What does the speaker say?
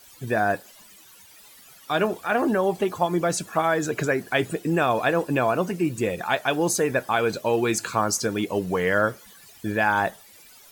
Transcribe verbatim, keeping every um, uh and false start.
that I don't I don't know if they caught me by surprise, because I, I no, I don't no, I don't think they did. I, I will say that I was always constantly aware that